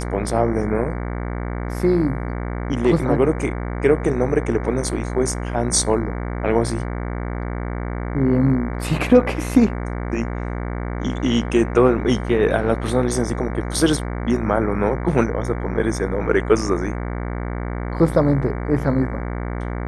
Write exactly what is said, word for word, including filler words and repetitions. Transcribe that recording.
responsable, ¿no? Sí. Y le, me acuerdo que creo que el nombre que le pone a su hijo es Han Solo, algo así. Um, sí, creo que sí. Sí. Y, y que todo el, y que a las personas le dicen así como que pues eres bien malo, ¿no? ¿Cómo le vas a poner ese nombre y cosas así? Justamente, esa misma.